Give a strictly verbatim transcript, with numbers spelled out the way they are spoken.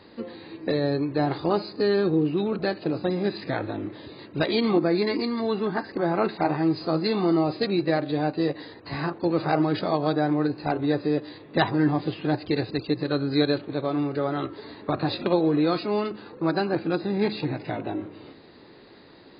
درخواست حضور در کلاس‌های حفظ کردن و این مبین این موضوع هست که به هر حال فرهنگ سازی مناسبی در جهت تحقق فرمایش آقا در مورد تربیت ده میلیون حافظ صورت گرفته که تعداد زیادی از کودکان و جوانان با تشویق اولیاشون اومدن در کلاس حفظ شرکت کردن.